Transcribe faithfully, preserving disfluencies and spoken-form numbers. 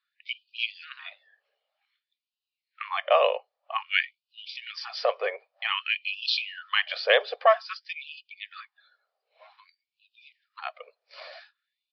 I'm like, oh, oh wait, he says something, you know, that the listener might just say, I'm surprised this didn't happen. You're like, well, it didn't happen.